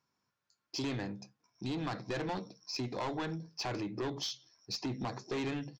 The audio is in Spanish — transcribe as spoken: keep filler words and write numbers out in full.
Clement, Dean McDermott, Sid Owen, Charlie Brooks, Steve McFadden